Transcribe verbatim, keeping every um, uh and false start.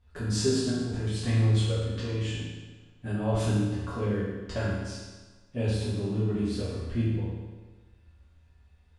consistent with her stainless reputation, and often declared tenets as to the liberties of her people.